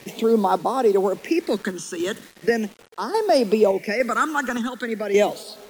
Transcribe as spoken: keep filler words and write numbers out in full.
through my body to where people can see it, then I may be okay, but I'm not going to help anybody else.